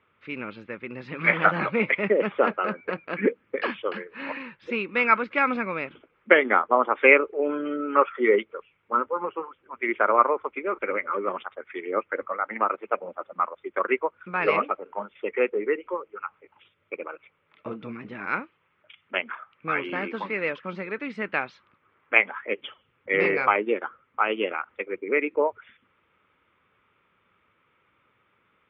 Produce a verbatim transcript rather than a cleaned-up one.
finos este fin de semana también. Exactamente, eso mismo. Sí, venga, pues ¿qué vamos a comer? Venga, vamos a hacer unos fideitos. Bueno, podemos utilizar o arroz o fideos, pero venga, hoy vamos a hacer fideos, pero con la misma receta podemos hacer un arrocito rico. Vale. Lo vamos a hacer con secreto ibérico y unas setas. ¿Qué te parece? Oh, toma ya. Venga. Me gustan estos con... fideos, con secreto y setas. Venga, hecho. Eh, paellera, paellera, secreto ibérico.